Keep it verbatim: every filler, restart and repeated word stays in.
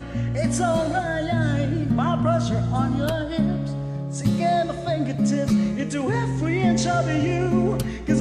It's alright, my pressure on your hips, sinking my fingertips into every inch of you.